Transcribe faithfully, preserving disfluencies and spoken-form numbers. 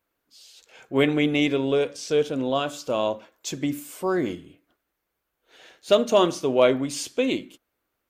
when we need a certain lifestyle to be free. Sometimes the way we speak